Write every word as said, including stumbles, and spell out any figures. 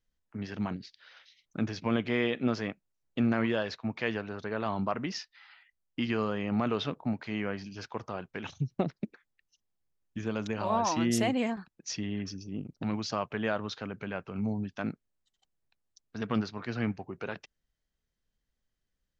mis hermanos. Entonces ponle que, no sé, en Navidades como que a ellas les regalaban Barbies y yo de maloso como que iba y les cortaba el pelo y se las dejaba Oh, ¿en así. serio? Sí, sí, sí. No me gustaba pelear, buscarle pelea a todo el mundo y tan. Pues de pronto es porque soy un poco hiperactivo.